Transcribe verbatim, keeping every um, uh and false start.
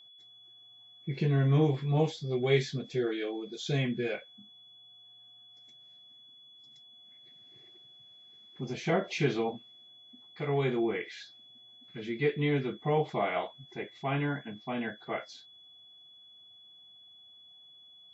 You can remove most of the waste material with the same bit. With a sharp chisel, cut away the waste. As you get near the profile, take finer and finer cuts.